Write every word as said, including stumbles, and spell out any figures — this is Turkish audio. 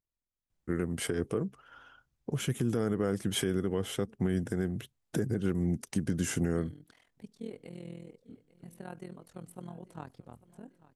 bir şey yaparım. O şekilde hani belki bir şeyleri başlatmayı denem denerim gibi düşünüyorum. Hmm. Peki e, mesela diyelim atıyorum sana o takip attı.